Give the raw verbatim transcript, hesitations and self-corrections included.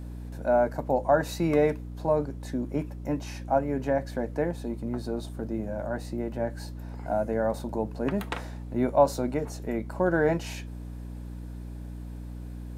A couple R C A plug to eighth inch audio jacks right there, so you can use those for the uh, R C A jacks. Uh, they are also gold plated. You also get a quarter inch